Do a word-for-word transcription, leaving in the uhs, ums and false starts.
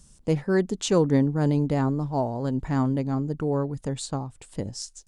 They heard the children running down the hall and pounding on the door with their soft fists.